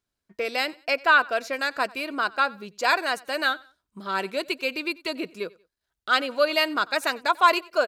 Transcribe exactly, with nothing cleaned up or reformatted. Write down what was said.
हॉटेलान एका आकर्शणाखातीर म्हाका विचारनासतना म्हारग्यो तिकेटी विकत्यो घेतल्यो, आनी वयल्यान म्हाका सांगता फारीक कर.